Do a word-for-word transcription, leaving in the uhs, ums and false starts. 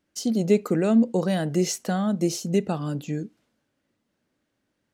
Si l'idée que l'homme aurait un destin décidé par un dieu,